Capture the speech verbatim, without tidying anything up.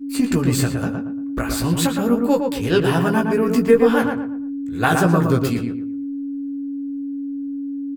छिटोलीसँग प्रशंसकहरूको खेल भावना विरोधी व्यवहार लाजमर्दो थियो।